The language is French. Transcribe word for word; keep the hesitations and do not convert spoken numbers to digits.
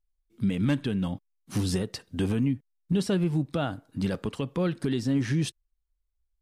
Mais maintenant, vous êtes devenus. Ne savez-vous pas, dit l'apôtre Paul, que les injustes